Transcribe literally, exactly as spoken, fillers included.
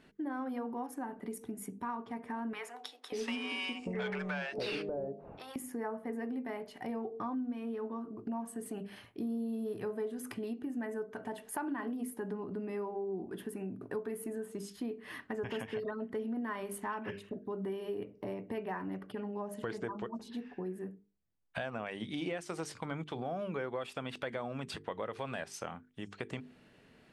Não, e eu gosto da atriz principal, que é aquela mesma que, que Sim, que Ugly Betty. Isso, ela fez Ugly Betty. Aí eu amei, eu go- Nossa, assim, e eu vejo os clipes, mas eu tá, tá, tipo, sabe na lista do, do meu, tipo assim, eu preciso assistir, mas eu tô esperando terminar esse hábito pra poder é, pegar, né? Porque eu não gosto de Pois pegar um depois. monte de coisa. É, não, e, e essas, assim, como é muito longa, eu gosto também de pegar uma e, tipo, agora eu vou nessa. E porque tem